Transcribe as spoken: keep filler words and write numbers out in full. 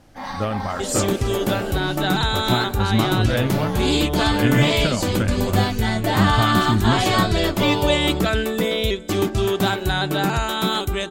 done by ourselves. The client has not with anyone, and no tell to anyone. Sometimes he's missing.